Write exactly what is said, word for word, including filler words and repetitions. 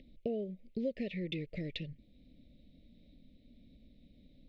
Oh, look at her, dear Carton.